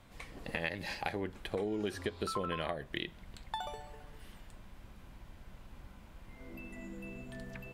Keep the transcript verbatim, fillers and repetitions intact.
And I would totally skip this one in a heartbeat.